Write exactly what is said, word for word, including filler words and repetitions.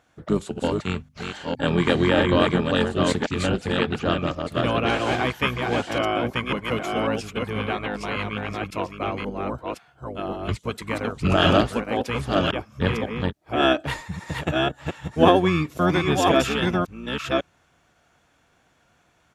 a good football team, and we got we got to go out and play a full sixty minutes and get the job done. You know what? I, I think what uh, I think what Coach Flores has been doing down there in Miami, and I talked about a little more. Uh, he's put together a football team. Yeah. Yeah. Uh, uh, while we further discuss